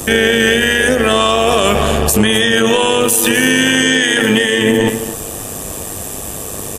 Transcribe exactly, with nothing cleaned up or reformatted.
Смилостивней.